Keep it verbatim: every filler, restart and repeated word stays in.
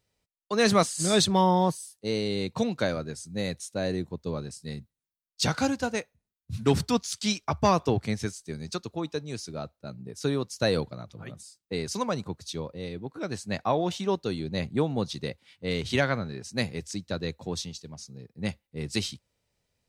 お願いします。お願いします。えー、今回はですね、伝えることはですね、ジャカルタでロフト付きアパートを建設っていうね、ちょっとこういったニュースがあったんで、それを伝えようかなと思います。はい、えー、その前に告知を、えー、僕がですね、青広というね、よん文字で、えー、ひらがなでですね、えー、ツイッターで更新してますのでね、えー、ぜひ